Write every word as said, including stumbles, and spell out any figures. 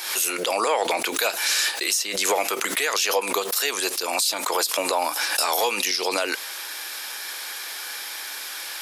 Dans l'ordre, en tout cas, essayez d'y voir un peu plus clair. Jérôme Gautret, vous êtes ancien correspondant à Rome du journal